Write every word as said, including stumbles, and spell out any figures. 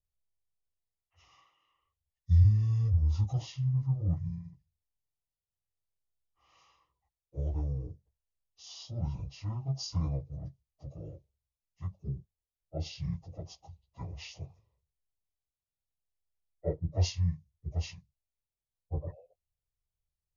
えー、難しい料理。あ、でも、そうですね。中学生の頃とか、結構、お菓子とか作ってましたね。あ、お菓子、お菓子。なんか、